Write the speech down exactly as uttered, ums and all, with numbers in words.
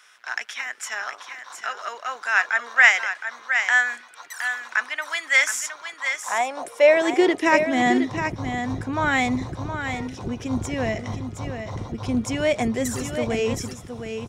I can't tell. I can't tell. Oh, oh, oh, God, I'm red. God, I'm red. Um, um, I'm gonna win this. I'm gonna win this. I'm fairly good at Pac-Man. Pac-Man. Come on, come on. We can do it. We can do it. We can do it, and this is the way to. This is the way.